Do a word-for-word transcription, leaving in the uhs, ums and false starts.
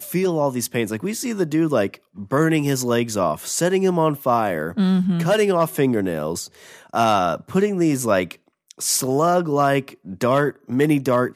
feel all these pains. Like we see the dude like burning his legs off, setting him on fire, mm-hmm. cutting off fingernails, uh, putting these like slug-like dart, mini dart